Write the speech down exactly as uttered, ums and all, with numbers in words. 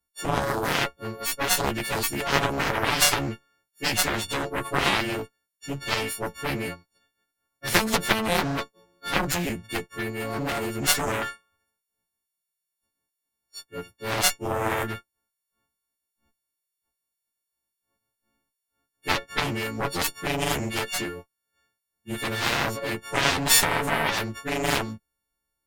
far away, especially because the auto-moderation features don't require you to pay for premium. The thing with premium, how do you get premium? I'm not even sure. The dashboard. Get premium. What does premium get you? You can have a Prime server and premium